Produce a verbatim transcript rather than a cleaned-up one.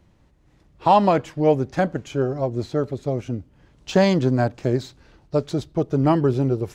How much will the temperature of the surface ocean change in that case? Let's just put the numbers into the